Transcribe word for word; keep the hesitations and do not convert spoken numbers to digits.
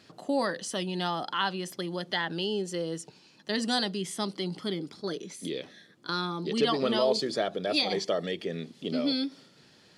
court. So, you know, obviously what that means is there's going to be something put in place. Yeah. Um, yeah we typically don't when know. lawsuits happen, that's yeah. when they start making, you know, mm-hmm.